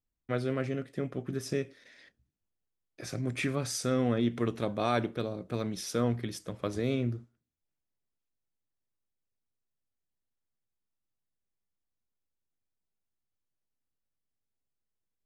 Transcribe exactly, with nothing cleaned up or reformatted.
Mas eu imagino que tem um pouco desse, essa motivação aí pelo trabalho, pela, pela missão que eles estão fazendo.